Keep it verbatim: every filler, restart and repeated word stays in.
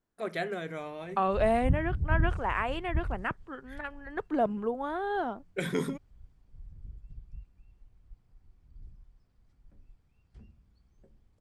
Câu trả lời rồi. Ờ ê nó rất nó rất là ấy, nó rất là nắp nó, nó núp lùm luôn á.